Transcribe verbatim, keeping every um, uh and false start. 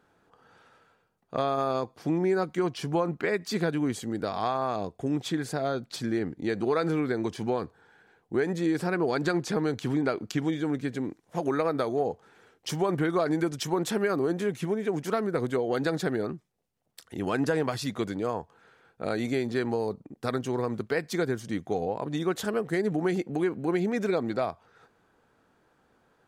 아, 국민학교 주번 배지 가지고 있습니다. 아, 공칠사칠님. 예, 노란색으로 된 거 주번. 왠지 사람이 완장치 하면 기분이, 나, 기분이 좀 이렇게 좀 확 올라간다고. 주번 별거 아닌데도 주번 차면 왠지 기분이 좀 우쭐합니다. 그죠? 완장 차면. 이 완장의 맛이 있거든요. 아, 이게 이제 뭐, 다른 쪽으로 하면 또 배지가 될 수도 있고. 아무튼 이걸 차면 괜히 몸에, 몸에, 몸에 힘이 들어갑니다.